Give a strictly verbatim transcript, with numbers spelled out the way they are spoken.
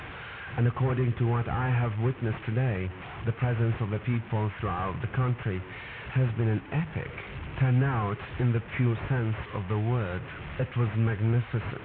And according to what I have witnessed today, the presence of the people throughout the country has been an epic turnout in the pure sense of the word. It was magnificent.